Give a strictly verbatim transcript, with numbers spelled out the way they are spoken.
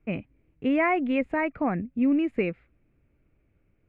ᱮᱭᱟᱭ ᱜᱮᱥᱟᱭ ᱠᱷᱚᱱ ᱤᱭᱩᱱᱤᱥᱮᱯᱷ